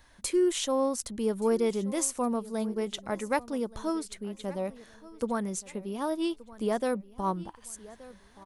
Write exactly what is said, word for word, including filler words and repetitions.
Two shoals to be avoided in this form of language are directly opposed to each other. The one is triviality, the other bombast.